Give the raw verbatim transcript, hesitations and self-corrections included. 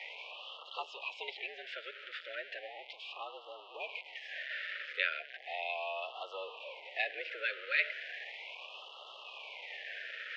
Hast du, hast du nicht irgendeinen verrückten Freund, der behauptet, Farbe wäre wack? Ja, äh, also, er hat nicht gesagt wack.